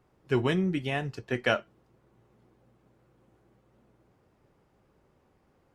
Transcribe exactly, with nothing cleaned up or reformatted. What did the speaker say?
The wind began to pick up.